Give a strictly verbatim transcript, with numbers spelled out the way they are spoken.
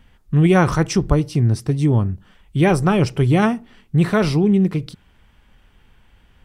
Ну, я хочу пойти на стадион. Я знаю, что я не хожу ни на какие...